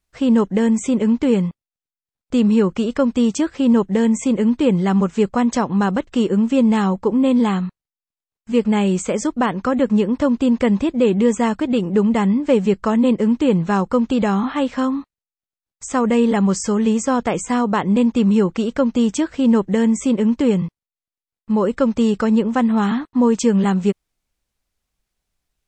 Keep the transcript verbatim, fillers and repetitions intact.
Khi nộp đơn xin ứng tuyển. Tìm hiểu kỹ công ty trước khi nộp đơn xin ứng tuyển là một việc quan trọng mà bất kỳ ứng viên nào cũng nên làm. Việc này sẽ giúp bạn có được những thông tin cần thiết để đưa ra quyết định đúng đắn về việc có nên ứng tuyển vào công ty đó hay không. Sau đây là một số lý do tại sao bạn nên tìm hiểu kỹ công ty trước khi nộp đơn xin ứng tuyển. Mỗi công ty có những văn hóa, môi trường làm việc